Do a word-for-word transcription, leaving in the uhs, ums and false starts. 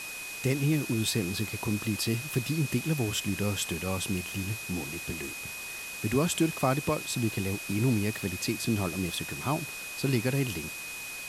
Den her udsendelse kan kun blive til, fordi en del af vores lyttere støtter os med et lille månedligt beløb. Vil du også støtte Kvartibolt, så vi kan lave endnu mere kvalitetsindhold om F C København, så ligger der et link